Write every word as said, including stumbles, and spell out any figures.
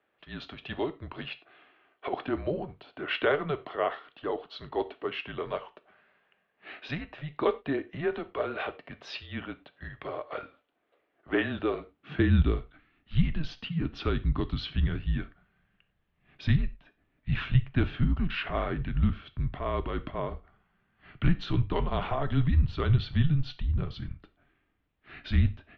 die es durch die Wolken bricht. Auch der Mond, der Sterne Pracht, jauchzen Gott bei stiller Nacht. Seht, wie Gott der Erde Ball hat gezieret überall. Wälder, Felder, jedes Tier zeigen Gottes Finger hier. Seht, wie fliegt der Vögel Schar in den Lüften Paar bei Paar. Blitz und Donner, Hagel, Wind seines Willens Diener sind. Seht,